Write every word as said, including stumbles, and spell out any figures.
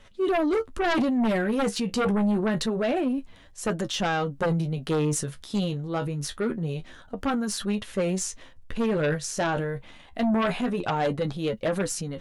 "You don't look bright and merry as you did when you went away," said the child, bending a gaze of keen, loving scrutiny upon the sweet face, paler, sadder, and more heavy-eyed than he had ever seen it